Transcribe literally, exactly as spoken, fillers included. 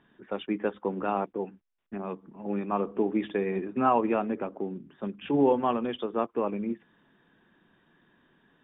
sa Švicarskom gatom. On je malo to više znao, ja nekako sam čuo malo nešto za to, ali nisam